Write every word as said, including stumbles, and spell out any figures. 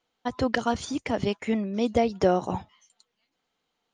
Cinématographique avec une médaille d'or.